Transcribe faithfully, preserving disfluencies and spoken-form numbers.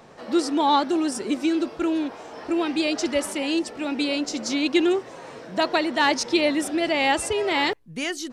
dos módulos e vindo para um, para um ambiente decente, para um ambiente digno, da qualidade que eles merecem, né? Desde